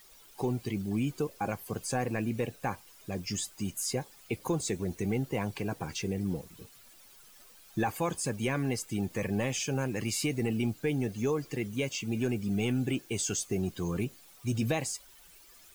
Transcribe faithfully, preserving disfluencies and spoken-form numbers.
contribuito a rafforzare la libertà, la giustizia e conseguentemente anche la pace nel mondo. La forza di Amnesty International risiede nell'impegno di oltre dieci milioni di membri e sostenitori di diverse